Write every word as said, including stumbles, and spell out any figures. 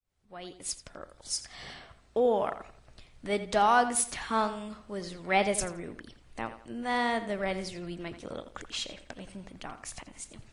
white as pearls. Or the dog's tongue was red as a ruby. Now, the, the red as ruby might be a little cliche, but I think the dog's tongue is new.